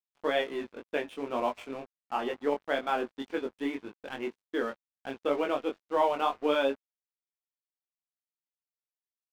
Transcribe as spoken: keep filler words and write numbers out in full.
prayer is essential, not optional. Uh, yet your prayer matters because of Jesus and his Spirit. And so we're not just throwing up words